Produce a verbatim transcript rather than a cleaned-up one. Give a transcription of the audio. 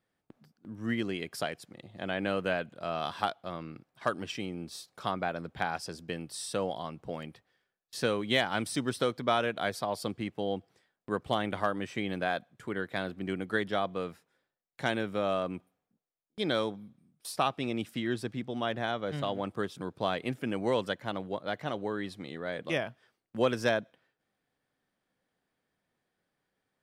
really excites me. And I know that uh, um, Heart Machine's combat in the past has been so on point. So yeah, I'm super stoked about it. I saw some people replying to Heart Machine, and that Twitter account has been doing a great job of kind of, um, you know, stopping any fears that people might have. I mm. saw one person reply, "Infinite Worlds." That kind of that kind of worries me, right? Like, yeah. What is that?